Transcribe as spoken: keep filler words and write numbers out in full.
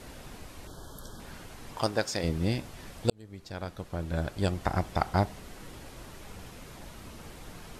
Konteksnya ini lebih bicara kepada yang taat-taat